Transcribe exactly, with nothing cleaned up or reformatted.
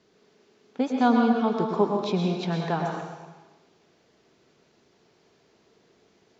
Please tell me how to cook chimichangas.